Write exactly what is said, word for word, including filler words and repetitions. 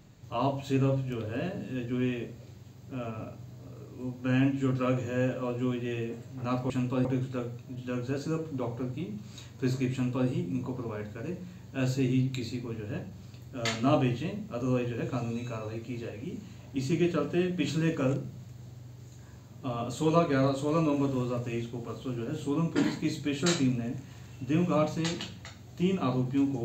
आप सिर्फ जो है जो ये बैंड जो ड्रग है और जो ये नार्कोटिक्स पर ड्रग्स है सिर्फ डॉक्टर की प्रिस्क्रिप्शन पर ही इनको प्रोवाइड करें, ऐसे ही किसी को जो है ना बेचें, अदरवाइज जो है कानूनी कार्रवाई की जाएगी। इसी के चलते पिछले कल सोलह ग्यारह सोलह नवंबर दो हज़ार तेईस को परसों जो है सोलन पुलिस की स्पेशल टीम ने देवघाट से तीन आरोपियों को